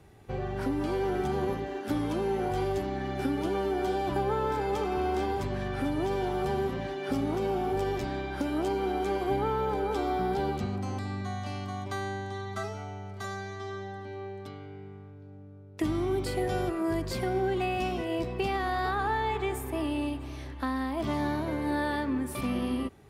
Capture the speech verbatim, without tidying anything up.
छूले प्यार से आराम से।